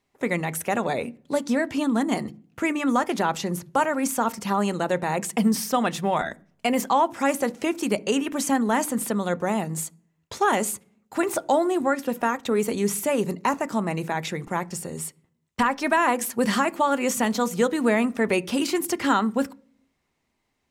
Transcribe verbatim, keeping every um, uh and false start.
For your next getaway, like European linen, premium luggage options, buttery soft Italian leather bags, and so much more. And is all priced at fifty to eighty percent less than similar brands. Plus, Quince only works with factories that use safe and ethical manufacturing practices. Pack your bags with high-quality essentials you'll be wearing for vacations to come with